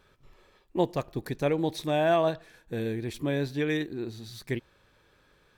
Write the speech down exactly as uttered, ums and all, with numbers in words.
No tak tu kytaru moc ne, ale když jsme jezdili s